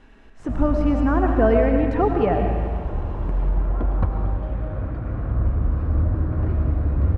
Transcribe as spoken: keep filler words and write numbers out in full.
Suppose he is not a failure in Utopia?